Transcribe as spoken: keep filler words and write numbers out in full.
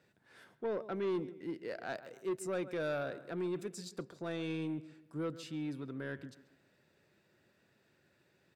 Well, I mean, it's like, uh, I mean, if it's just a plain grilled cheese with American